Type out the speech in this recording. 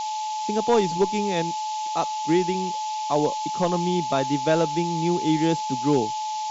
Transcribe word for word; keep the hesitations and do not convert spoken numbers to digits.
Singapore is working and upgrading our economy by developing new areas to grow.